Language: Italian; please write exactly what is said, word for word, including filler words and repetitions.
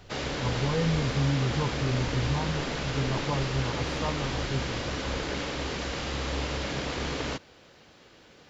A Boemia sono le sorti delle germane della quale viene passata la presa.